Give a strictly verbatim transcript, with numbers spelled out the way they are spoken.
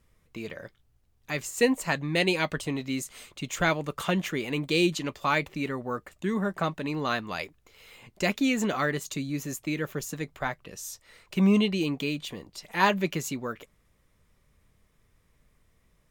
theater. I've since had many opportunities to travel the country and engage in applied theater work through her company, Limelight. Decky is an artist who uses theater for civic practice, community engagement, advocacy work,